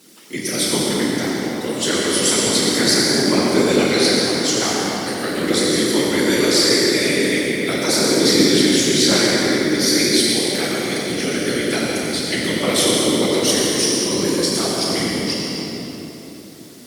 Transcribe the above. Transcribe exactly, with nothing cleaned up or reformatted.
Mientras complementan, conserva sus armas en casa como parte de la Reserva Nacional. Españolas en el informe de la C N E, la tasa de homicidios en Suiza es de veintiséis por cada diez millones de habitantes, en comparación con cuatrocientos uno de Estados Unidos.